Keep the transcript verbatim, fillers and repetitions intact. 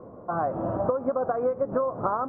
है। तो ये बताइए कि जो आम